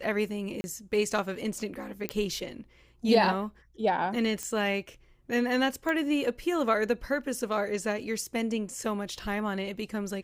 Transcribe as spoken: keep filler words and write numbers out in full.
everything is based off of instant gratification, you yeah. know? Yeah. And it's like, and, and that's part of the appeal of art, or the purpose of art, is that you're spending so much time on it. It becomes like